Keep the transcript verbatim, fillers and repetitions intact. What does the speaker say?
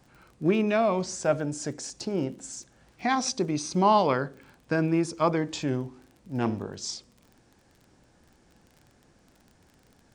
we know seven sixteenths has to be smaller than these other two numbers.